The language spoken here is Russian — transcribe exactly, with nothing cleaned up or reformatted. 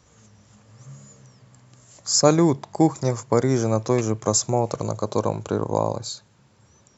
салют кухня в париже на той же просмотр на котором прервалось